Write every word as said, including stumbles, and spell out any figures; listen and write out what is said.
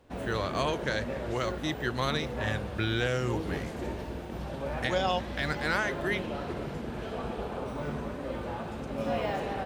If you're like, oh, okay, well, keep your money and blow me. And, well, and and I agree.